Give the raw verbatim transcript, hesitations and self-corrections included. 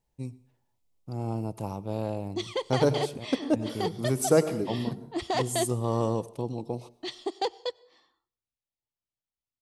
انا تعبان. مش قادر. بتتسكلت. هما بالظبط هما جم.